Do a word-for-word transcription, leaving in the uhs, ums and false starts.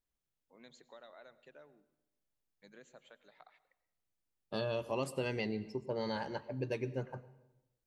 ونمسك ورقة وقلم كده وندرسها بشكل أحلى. آه خلاص تمام، يعني نشوف، انا انا أنا احب ده جدا حتى.